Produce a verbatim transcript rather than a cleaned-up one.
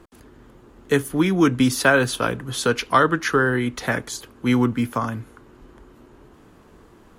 If we would be satisfied with such arbitrary text, we would be fine.